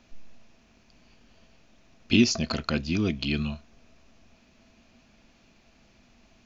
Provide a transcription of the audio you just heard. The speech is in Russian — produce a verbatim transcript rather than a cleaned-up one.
песня крокодила гену